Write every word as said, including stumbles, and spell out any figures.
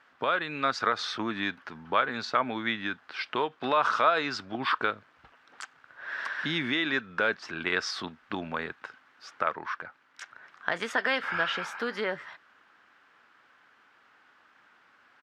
Парень нас рассудит, барин сам увидит, что плоха избушка, и велит дать лесу, думает старушка. Азиз Агаев в нашей студии.